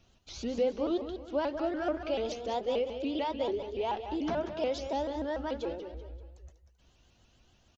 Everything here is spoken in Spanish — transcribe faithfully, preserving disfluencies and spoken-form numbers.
Su debut fue con la Orquesta de Filadelfia y la Orquesta de Nueva York.